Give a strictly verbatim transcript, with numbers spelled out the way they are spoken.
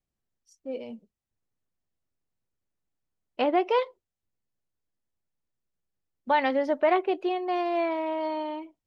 Sí. ¿Es de qué? Bueno, se supone que tiene.